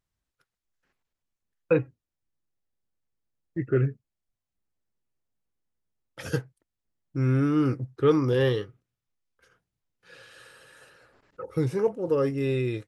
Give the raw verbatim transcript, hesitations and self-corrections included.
그래? 음, 그렇네. 생각보다 이게